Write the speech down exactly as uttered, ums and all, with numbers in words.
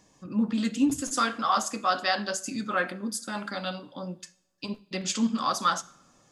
Mobile Dienste sollten ausgebaut werden, dass die überall genutzt werden können und in dem Stundenausmaß,